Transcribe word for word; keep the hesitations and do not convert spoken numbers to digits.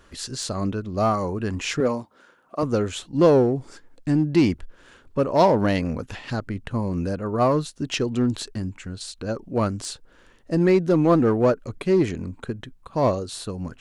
voices sounded loud and shrill, others low and deep, but all rang with a happy tone that aroused the children's interest at once, and made them wonder what occasion could cause so much